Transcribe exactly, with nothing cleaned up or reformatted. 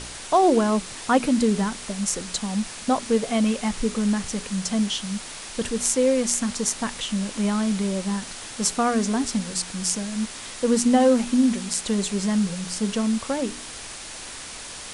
"Oh, well, I can do that then," said Tom, not with any epigrammatic intention, but with serious satisfaction at the idea that, as far as Latin was concerned, there was no hindrance to his resembling Sir John Craik.